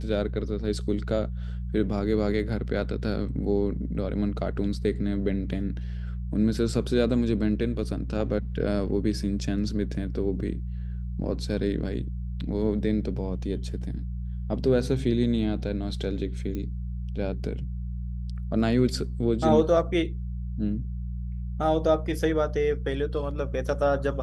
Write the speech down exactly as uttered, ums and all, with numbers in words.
इंतज़ार करता था स्कूल का, फिर भागे भागे घर पे आता था वो डोरेमोन कार्टून्स देखने, बेंटेन। उनमें से सबसे ज़्यादा मुझे बेंटेन पसंद था, बट वो भी सिंचैंस भी थे तो वो भी बहुत सारे ही भाई। वो दिन तो बहुत ही अच्छे थे। अब तो वैसा फील ही नहीं आता है, नॉस्टैल्जिक फील ज़्यादातर, और ना ही उस वो हाँ जिन। वो तो आपकी हम्म। हाँ वो तो आपकी सही बात है। पहले तो मतलब कैसा था, जब